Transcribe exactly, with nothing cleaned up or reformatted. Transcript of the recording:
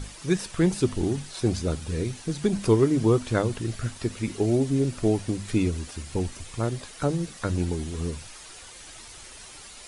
This principle, since that day, has been thoroughly worked out in practically all the important fields of both the plant and animal world.